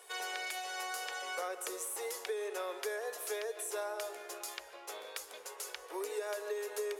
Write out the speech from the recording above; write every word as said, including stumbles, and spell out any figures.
Participer dans belle fête ça. Pour y aller les